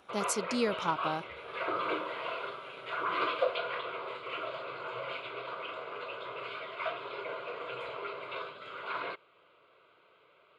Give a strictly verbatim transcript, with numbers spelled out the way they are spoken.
That's a deer, Papa.